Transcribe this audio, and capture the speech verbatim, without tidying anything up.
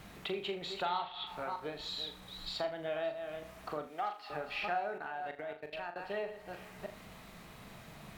teaching staff of this seminary could not have shown either greater charity